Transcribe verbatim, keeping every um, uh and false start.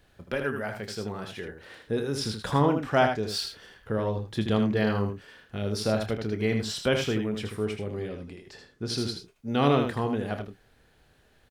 better graphics than last year. This is common practice, Carl, to dumb down uh, this aspect of the game, especially when it's your first one right out of the gate. This is not uncommon. It happens